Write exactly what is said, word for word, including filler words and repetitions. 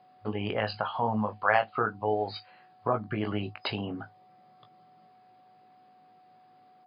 as the home of Bradford Bulls rugby league team.